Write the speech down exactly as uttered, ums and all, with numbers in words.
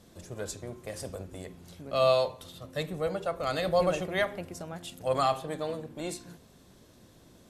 मशहूर रेसिपी वो कैसे बनती है। थैंक यू वेरी मच, आपका आने का बहुत बहुत शुक्रिया। Thank you so much. और मैं आपसे भी कहूँगा कि प्लीज़